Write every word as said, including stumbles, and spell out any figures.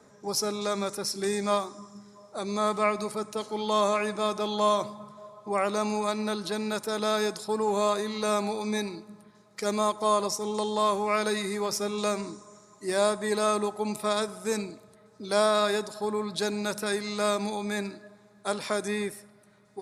وسلم تسليما. أما بعد، فاتقوا الله عباد الله، واعلموا أن الجنة لا يدخلها إلا مؤمن، كما قال صلى الله عليه وسلم: يا بلال قم فأذن، لا يدخل الجنة إلا مؤمن. الحديث.